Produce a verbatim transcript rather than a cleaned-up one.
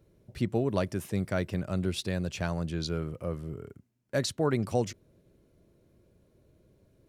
People would like to think I can understand the challenges of, of exporting culture.